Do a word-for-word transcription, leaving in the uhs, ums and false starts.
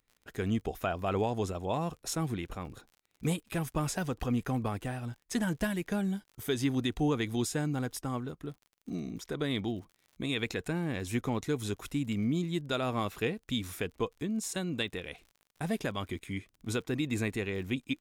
reconnu pour faire valoir vos avoirs sans vous les prendre. Mais quand vous pensez à votre premier compte bancaire, tu sais, dans le temps à l'école, là, vous faisiez vos dépôts avec vos scènes dans la petite enveloppe. Là. Hum, c'était bien beau. Mais avec le temps, ce vieux compte-là vous a coûté des milliers de dollars en frais, puis vous ne faites pas une scène d'intérêt. Avec la banque Q, vous obtenez des intérêts élevés et